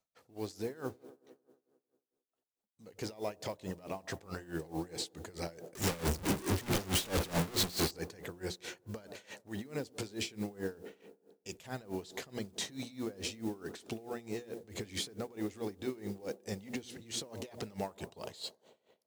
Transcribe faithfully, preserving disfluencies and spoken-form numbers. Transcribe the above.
Was there, because I like talking about entrepreneurial risk, because I, you know, if you ever start your own businesses, they take a risk. But were you in a position where it kind of was coming to you as you were exploring it, because you said nobody was really doing what, and you just, you saw a gap in the marketplace,